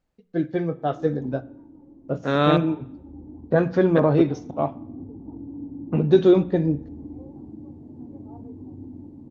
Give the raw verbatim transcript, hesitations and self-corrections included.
في الفيلم بتاع سيفن ده. بس اه. كان كان فيلم رهيب الصراحة. مدته يمكن